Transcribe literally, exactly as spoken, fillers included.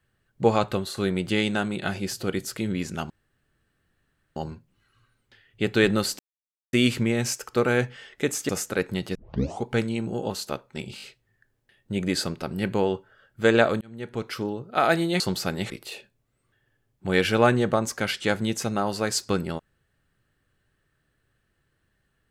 bohatom svojimi dejinami a historickým významom. Je to jedno z tých miest, ktoré, keď ste sa stretnete s uchopením u ostatných. Nikdy som tam nebol, veľa o ňom nepočul a ani nechcem sa nechliť. Moje želanie Banská Štiavnica naozaj splnila.